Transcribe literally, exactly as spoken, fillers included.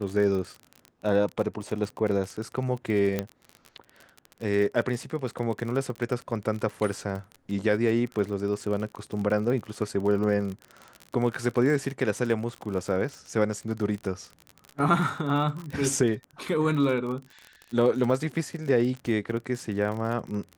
los dedos uh, para pulsar las cuerdas. Es como que eh, al principio pues como que no las aprietas con tanta fuerza y ya de ahí pues los dedos se van acostumbrando, incluso se vuelven como que se podría decir que les sale músculo, ¿sabes? Se van haciendo duritos. Ah, pues, sí. Qué bueno, la verdad. Lo, lo más difícil de ahí, que creo que se llama